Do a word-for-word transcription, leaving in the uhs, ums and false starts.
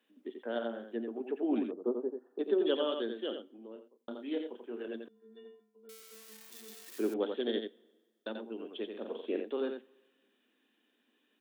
está yendo mucho público. Entonces, este es un llamado de atención, no es más días porque obviamente preocupaciones estamos de un ochenta por ciento de